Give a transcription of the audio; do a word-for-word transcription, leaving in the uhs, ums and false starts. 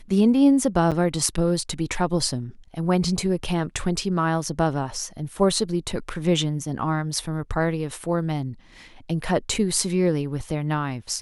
The Indians above are disposed to be troublesome, and went into a camp twenty miles above us, and forcibly took provisions and arms from a party of four men, and cut two severely with their knives.